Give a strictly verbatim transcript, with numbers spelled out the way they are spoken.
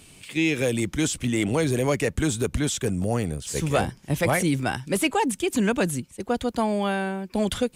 écrire les plus puis les moins, vous allez voir qu'il y a plus de plus que de moins. Là. Souvent, que, effectivement. Ouais. Mais c'est quoi, Dicky? Tu ne l'as pas dit. C'est quoi, toi, ton, euh, ton truc?